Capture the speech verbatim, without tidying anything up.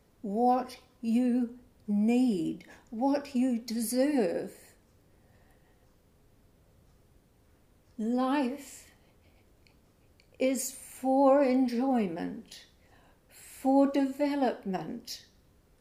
what you need, what you deserve. Life is for enjoyment, for development.